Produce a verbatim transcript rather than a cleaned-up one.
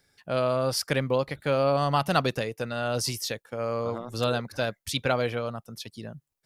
Scramble, jak máte nabitej ten zítřek, Aha, vzhledem k té přípravě, že jo, na ten třetí den.